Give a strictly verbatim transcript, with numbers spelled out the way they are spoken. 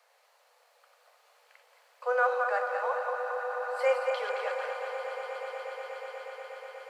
この他にもせんきゅうひゃく